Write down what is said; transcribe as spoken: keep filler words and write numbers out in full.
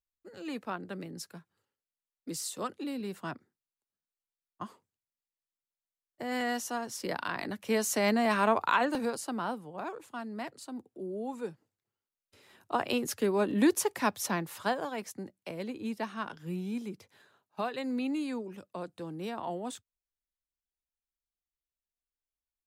misundelig på andre mennesker. Misundelig lige frem. Oh. Æh, så siger Ejner, kære Sanne, jeg har dog aldrig hørt så meget vrøvl fra en mand som Ove. Og en skriver, lyt til kaptajn Frederiksen, alle I, der har rigeligt. Hold en minijul og doner overskud.